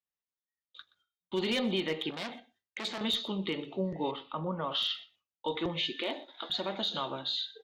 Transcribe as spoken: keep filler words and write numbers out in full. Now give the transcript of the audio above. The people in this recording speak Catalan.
Podríem dir de Quimet que està més content que un gos amb un os o que un xiquet amb sabates noves.